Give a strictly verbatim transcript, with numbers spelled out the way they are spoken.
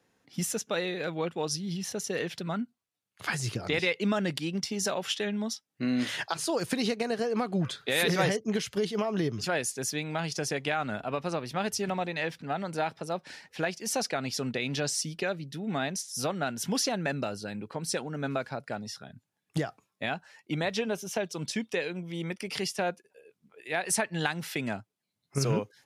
Hieß das bei World War Z, hieß das der elfte Mann? Weiß ich gar nicht. Der, der immer eine Gegenthese aufstellen muss? Hm. Ach so, finde ich ja generell immer gut. Ja, ja, ich hält ein Gespräch immer am Leben. Ich weiß, deswegen mache ich das ja gerne. Aber pass auf, ich mache jetzt hier nochmal den elften Mann und sage, pass auf, vielleicht ist das gar nicht so ein Danger Seeker, wie du meinst, sondern es muss ja ein Member sein. Du kommst ja ohne Member Card gar nicht rein. Ja. Ja. Imagine, das ist halt so ein Typ, der irgendwie mitgekriegt hat, ja, ist halt ein Langfinger. So, mhm.